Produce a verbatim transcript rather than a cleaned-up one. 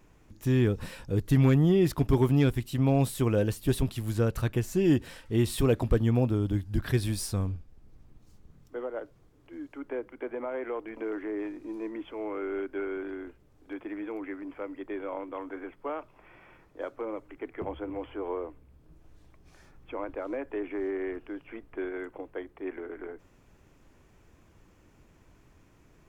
Euh, témoigner. Est-ce qu'on peut revenir effectivement sur la, la situation qui vous a tracassé et, et sur l'accompagnement de, de, de Crésus? Ben voilà, tout a, tout a démarré lors d'une j'ai une émission euh, de, de télévision où j'ai vu une femme qui était dans, dans le désespoir, et après on a pris quelques renseignements sur euh, sur internet, et j'ai tout de suite euh, contacté le, le